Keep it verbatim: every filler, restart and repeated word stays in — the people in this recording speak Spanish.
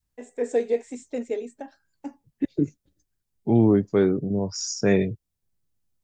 Este soy yo existencialista. Uy, pues no sé.